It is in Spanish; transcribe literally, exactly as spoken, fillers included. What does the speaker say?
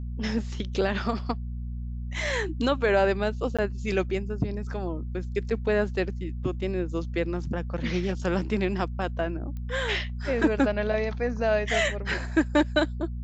Sí, claro. No, pero además, o sea, si lo piensas bien, es como, pues, ¿qué te puede hacer si tú tienes dos piernas para correr y ella solo tiene una pata, no? Es verdad, no lo había pensado de esa forma.